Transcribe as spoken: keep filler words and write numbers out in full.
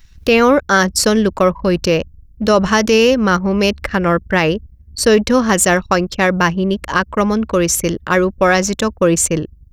তেওঁৰ আঠজন লোকৰ সৈতে দভাদেয়ে মাহোমেদ খানৰ প্ৰায় চৈধ্য হাজাৰ সংখ্যাৰ বাহিনীক আক্ৰমণ কৰিছিল আৰু পৰাজিত কৰিছিল।